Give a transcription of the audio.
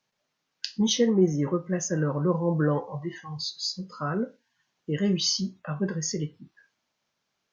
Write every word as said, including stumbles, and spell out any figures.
Michel Mézé replace alors Laurent Blanc en défense centrale et réussit à redresser l'équipe.